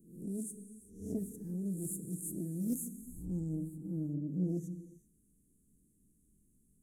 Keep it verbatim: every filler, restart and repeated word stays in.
shift out of this experience of um, emotional